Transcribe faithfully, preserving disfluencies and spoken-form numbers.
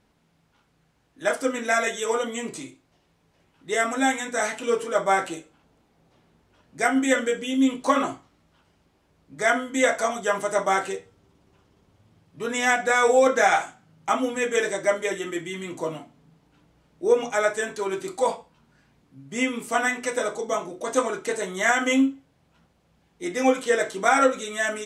lafta min lala je wala nyinti dia mula nyanta hakilo tula bake Gambia mbe bi min kono Gambia kamu jamfata bake dunia da woda amu mebele ka Gambia jembe bi min kono womu ala tente wolati ko bim fanan keta ko banku ko tamol keta nyamin e dengol kela kibaro gi nyami